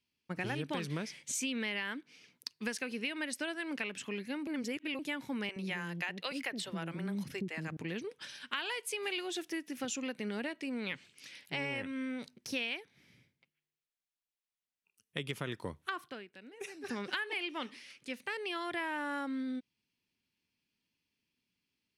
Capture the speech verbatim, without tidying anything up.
Μα καλά, λοιπόν, σήμερα. Βασικά, όχι, δύο μέρες τώρα δεν είμαι καλά ψυχολογικά. Μου είμαι λίγο και αγχωμένη για κάτι. Όχι κάτι σοβαρό, μην αγχωθείτε, αγαπούλες μου. Αλλά έτσι είμαι λίγο σε αυτή τη φασούλα την ωραία. Την... Ε, και. Εγκεφαλικό. Αυτό ήταν. Α, ναι, λοιπόν. Και φτάνει η ώρα.